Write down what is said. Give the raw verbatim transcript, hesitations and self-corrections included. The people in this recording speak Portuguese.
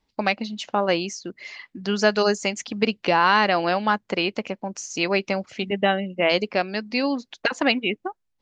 Como é que a gente fala isso? Dos adolescentes que brigaram, é uma treta que aconteceu, aí tem o filho da Angélica. Meu Deus, tu tá sabendo disso?